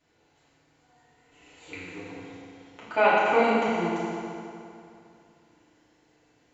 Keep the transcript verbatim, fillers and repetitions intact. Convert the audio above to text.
пока открой интернет